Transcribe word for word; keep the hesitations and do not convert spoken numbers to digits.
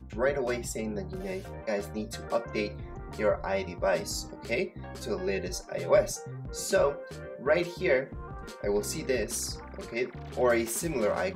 right away saying that you guys need to update your iDevice, okay, to the latest iOS. So right here I will see this, okay, or a similar icon.